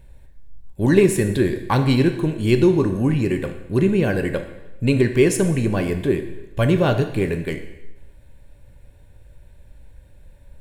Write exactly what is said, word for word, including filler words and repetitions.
உள்ளே சென்று அங்கு இருக்கும் ஏதோ ஒரு ஊழியரிடம் உரிமையாளரிடம் நீங்கள் பேச முடியுமா என்று பணிவாகக் கேளுங்கள்.